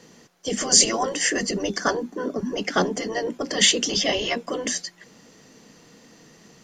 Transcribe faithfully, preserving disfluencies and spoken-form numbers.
Die Fusion führte Migranten und Migrantinnen unterschiedlicher Herkunft